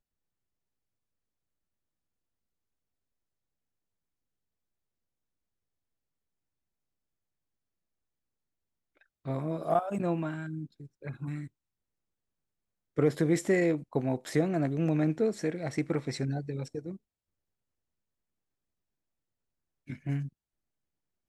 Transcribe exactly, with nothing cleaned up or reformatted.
Oh, ay, no manches. Ajá. Pero ¿estuviste como opción en algún momento ser así profesional de básquetbol? Ujú.